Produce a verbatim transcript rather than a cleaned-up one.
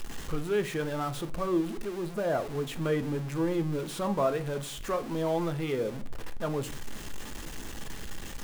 position, and I suppose it was that which made me dream that somebody had struck me on the head and was